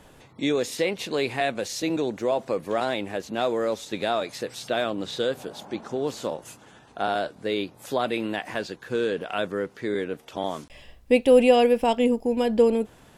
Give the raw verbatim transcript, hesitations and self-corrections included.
You essentially have a single drop of rain has nowhere else to go except stay on the surface because of uh, the flooding that has occurred over a period of time. Victoria और वफाकी हुकूमत दोनों